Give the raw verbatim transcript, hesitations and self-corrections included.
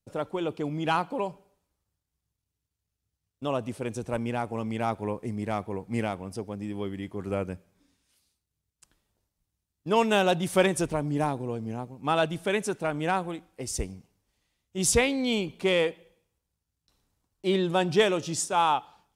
tra quello che è un miracolo, non la differenza tra miracolo, miracolo e miracolo, miracolo, non so quanti di voi vi ricordate. Non la differenza tra miracolo e miracolo, ma la differenza tra miracoli e segni. I segni che il Vangelo ci sta